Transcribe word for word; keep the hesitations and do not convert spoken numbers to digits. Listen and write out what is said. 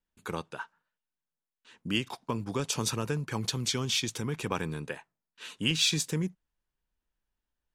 그렇다. 미 국방부가 전산화된 병참 지원 시스템을 개발했는데 이 시스템이